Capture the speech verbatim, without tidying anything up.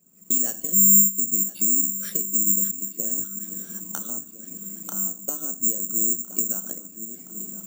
Il a terminé ses études pré-universitaires à Parabiago Evaré.